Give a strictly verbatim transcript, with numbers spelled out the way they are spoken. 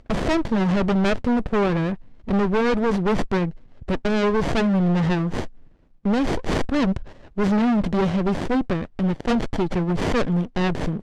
A sentinel had been left in the corridor, and the word was whispered that all was silent in the house. Miss Scrimp was known to be a heavy sleeper, and the French teacher was certainly absent.